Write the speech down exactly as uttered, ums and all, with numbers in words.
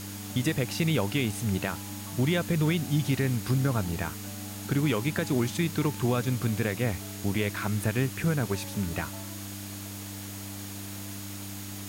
이제 백신이 여기에 있습니다. 우리 앞에 놓인 이 길은 분명합니다. 그리고 여기까지 올 수 있도록 도와준 분들에게 우리의 감사를 표현하고 싶습니다.